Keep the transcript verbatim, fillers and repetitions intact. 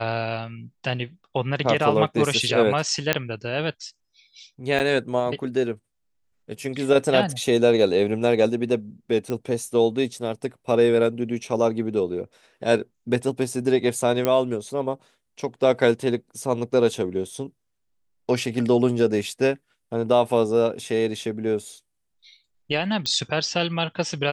Ee, hani onları geri Kart olarak da almakla istesin. uğraşacağıma Evet. silerim dedi. Evet. Yani evet, E, makul derim. E çünkü zaten artık Yani şeyler geldi, evrimler geldi. Bir de Battle Pass'te olduğu için artık parayı veren düdüğü çalar gibi de oluyor. Yani Battle Pass'te direkt efsanevi almıyorsun ama çok daha kaliteli sandıklar açabiliyorsun. O şekilde olunca da işte hani daha fazla şeye erişebiliyorsun. yani abi Supercell markası